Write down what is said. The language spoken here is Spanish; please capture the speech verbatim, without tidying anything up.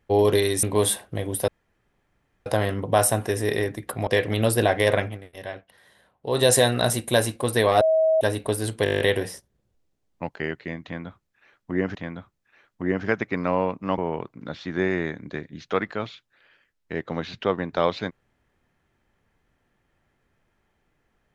Sabores, gringos, me gusta también bastante ese, eh, de como términos de la guerra en general. O ya sean así clásicos de Batman, clásicos de superhéroes. Ok, ok, entiendo. Muy bien, entiendo. Muy bien, fíjate que no, no así de, de históricos, eh, como dices tú, ambientados en